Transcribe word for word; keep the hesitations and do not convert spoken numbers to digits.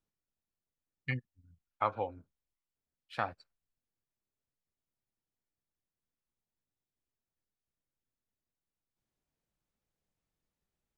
อืมครับผมใช่